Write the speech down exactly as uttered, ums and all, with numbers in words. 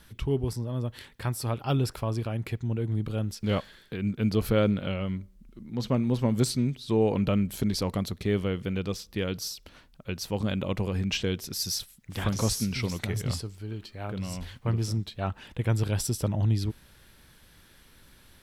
Tourbus und so andere Sachen, kannst du halt alles quasi reinkippen und irgendwie brennt's. Ja, in, insofern ähm, muss man, muss man wissen, so, und dann finde ich es auch ganz okay, weil wenn du das dir als, als Wochenendauto hinstellst, ist es ja, von Kosten schon okay. Das ist ja. nicht so wild, ja. Genau. Das, weil wir sind, ja, der ganze Rest ist dann auch nicht so.